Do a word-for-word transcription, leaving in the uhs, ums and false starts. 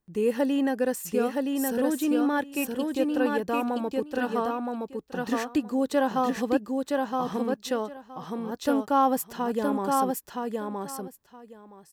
देहलीनगरस्य सरोजिनीमार्केट् इत्यत्र यदा मम पुत्रः दृष्टिगोचरः अभवत्, अहं च आतङ्कावस्थायाम् आसम्।